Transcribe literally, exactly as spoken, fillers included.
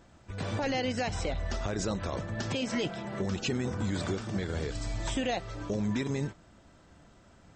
Polarizasiya. Horizontal. Tezlik. on ikki min yuz qirq megahertz. Sürət. on bir min